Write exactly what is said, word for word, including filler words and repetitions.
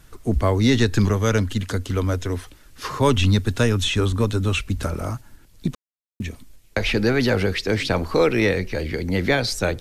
upał, jedzie tym rowerem kilka kilometrów, wchodzi, nie pytając się o zgodę, do szpitala i p***ą. Jak się dowiedział, że ktoś tam chory, jakaś niewiasta,